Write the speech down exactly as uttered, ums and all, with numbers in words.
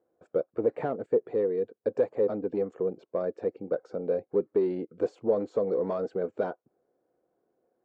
But for the counterfeit period, A Decade Under the Influence by Taking Back Sunday would be this one song that reminds me of that